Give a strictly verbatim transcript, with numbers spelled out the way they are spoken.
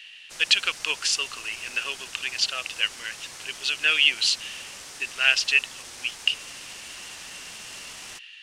I took up books sulkily in the hope of putting a stop to their mirth, but it was of no use. It lasted a week.